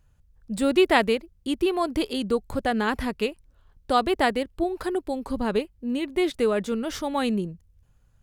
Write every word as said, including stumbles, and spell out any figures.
যদি তাদের ইতিমধ্যে এই দক্ষতা না থাকে, তবে তাদের পুঙ্খানুপুঙ্খভাবে নির্দেশ দেওয়ার জন্য সময় নিন।